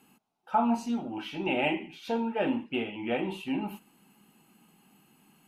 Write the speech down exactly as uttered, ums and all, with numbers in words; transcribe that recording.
康熙五十年升任典元巡抚。